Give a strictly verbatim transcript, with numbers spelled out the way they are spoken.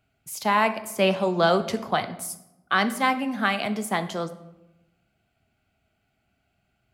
Stag, say hello to Quince. I'm snagging high-end essentials